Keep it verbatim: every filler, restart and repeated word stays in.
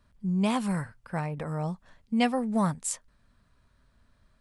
"Never!" cried Earl. "Never once."